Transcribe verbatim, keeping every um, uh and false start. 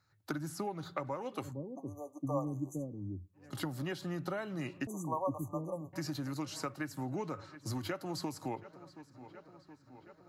традиционных оборотов, причем внешне нейтральные, эти слова тысяча девятьсот шестьдесят третьего года звучат у Высоцкого.